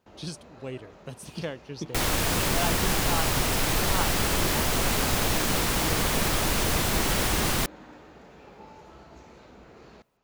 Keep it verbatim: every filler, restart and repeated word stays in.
Just waiter. That's the character's name.